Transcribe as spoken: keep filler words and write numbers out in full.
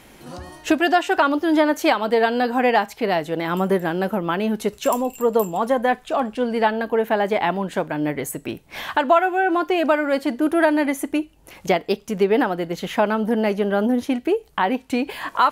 সুপ্রিয় দর্শক, আমন্ত্রণ জানাচ্ছি আমাদের রান্নাঘরের আজকের আয়োজনে। আমাদের রান্নাঘর মানেই হচ্ছে চমকপ্রদ, মজাদার, চটজলদি রান্না করে ফেলা যায় এমন সব রান্নার রেসিপি। আর বরাবরের মতো এবারও রয়েছে দুটো রান্নার রেসিপি, যার একটি দেবেন আমাদের দেশের স্বনামধন্য একজন রন্ধনশিল্পী, আরেকটি